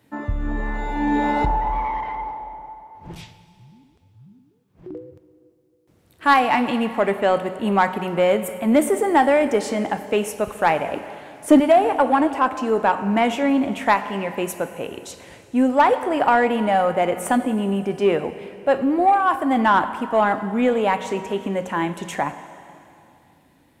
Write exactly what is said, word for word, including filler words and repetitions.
Hi, I'm Amy Porterfield with eMarketing Vids, and this is another edition of Facebook Friday. So today I want to talk to you about measuring and tracking your Facebook page. You likely already know that it's something you need to do, but more often than not, people aren't really actually taking the time to track.